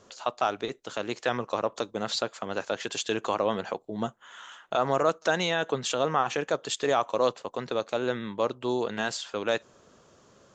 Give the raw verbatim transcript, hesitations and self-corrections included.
بتتحط على البيت تخليك تعمل كهربتك بنفسك، فما تحتاجش تشتري كهرباء من الحكومة. آه، مرات تانية كنت شغال مع شركة بتشتري عقارات، فكنت بكلم برضو الناس في ولاية